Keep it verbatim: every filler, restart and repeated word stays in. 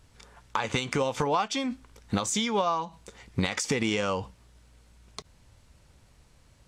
I thank you all for watching, and I'll see you all next video.